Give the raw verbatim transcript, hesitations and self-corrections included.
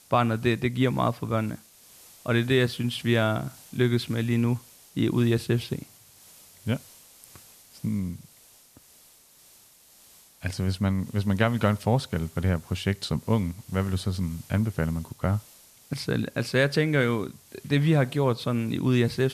barnet, det, det giver meget for børnene. Og det er det, jeg synes, vi har lykkes med lige nu i, ude i S F C. Ja. Sådan, altså hvis man, hvis man gerne vil gøre en forskel på det her projekt som ung, hvad vil du så sådan anbefale, man kunne gøre? Altså, altså jeg tænker jo, det vi har gjort sådan ude i S F